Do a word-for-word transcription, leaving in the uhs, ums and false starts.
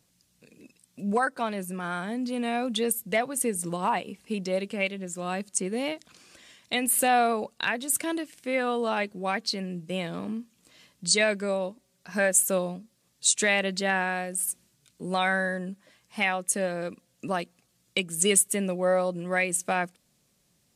work on his mind, you know, just that was his life. He dedicated his life to that. And so I just kind of feel like watching them juggle, hustle, strategize, learn how to, like, exist in the world and raise five